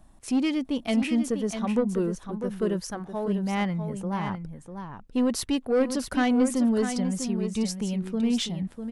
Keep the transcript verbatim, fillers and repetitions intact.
Seated at the entrance of his humble booth with the foot of some holy man in his lap, he would speak words of kindness and wisdom as he reduced the inflammation.